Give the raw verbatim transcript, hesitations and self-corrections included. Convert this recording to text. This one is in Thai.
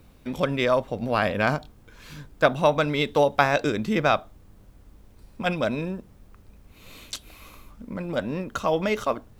คนเดียวผมไหวนะแต่พอมันมีตัวแปรอื่นที่แบบมันเหมือนมันเหมือนเขาไม่เข้า